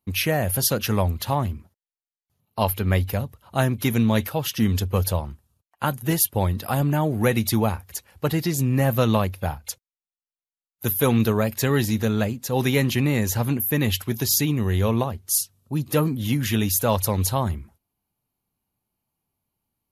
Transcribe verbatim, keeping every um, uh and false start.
chair for such a long time. After makeup, I am given my costume to put on. At this point, I am now ready to act, but it is never like that. The film director is either late or the engineers haven't finished with the scenery or lights. We don't usually start on time.